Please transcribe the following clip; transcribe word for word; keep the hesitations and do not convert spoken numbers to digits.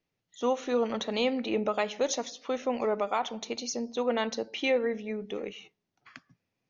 So führen Unternehmen, die im Bereich Wirtschaftsprüfung oder Beratung tätig sind, sogenannte Peer Review durch.